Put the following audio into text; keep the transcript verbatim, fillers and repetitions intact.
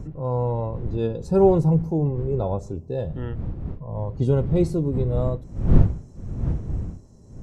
어, 이제 새로운 상품이 나왔을 때 음. 어, 기존의 페이스북이나